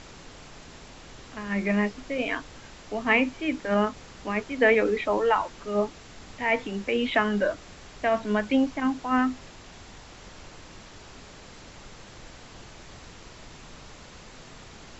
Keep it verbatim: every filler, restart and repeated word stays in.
啊，原来是这样。我还记得，我还记得有一首老歌，它还挺悲伤的，叫什么《丁香花》。